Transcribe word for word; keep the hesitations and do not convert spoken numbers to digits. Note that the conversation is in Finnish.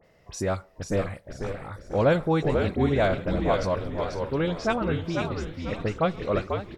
ja perhe-elämää. Olen kuitenkin yliajattelevaa sorttia. Tuli nyt sellainen fiilis, ettei kaikki ole